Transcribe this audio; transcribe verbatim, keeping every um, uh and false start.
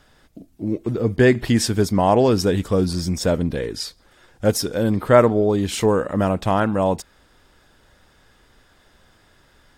a big piece of his model is that he closes in seven days. That's an incredibly short amount of time relative.